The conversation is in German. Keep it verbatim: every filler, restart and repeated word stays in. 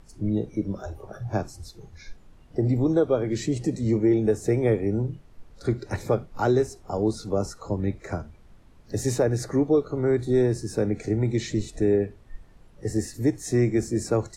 ist mir eben einfach ein Herzenswunsch. Denn die wunderbare Geschichte Die Juwelen der Sängerin drückt einfach alles aus, was Comic kann. Es ist eine Screwball-Komödie, es ist eine Krimi-Geschichte, es ist witzig, es ist auch